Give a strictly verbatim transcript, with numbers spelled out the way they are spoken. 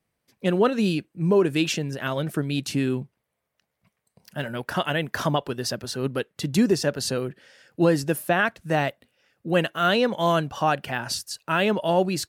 And one of the motivations, Alan, for me to, I don't know, I didn't come up with this episode, but to do this episode was the fact that when I am on podcasts, I am always